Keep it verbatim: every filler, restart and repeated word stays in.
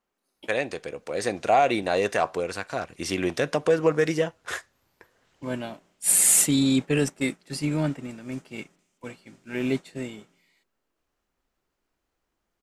diferente, pero puedes entrar y nadie te va a poder sacar. Y si lo intenta, puedes volver y ya. Bueno, sí, pero es que yo sigo manteniéndome en que, por ejemplo, el hecho de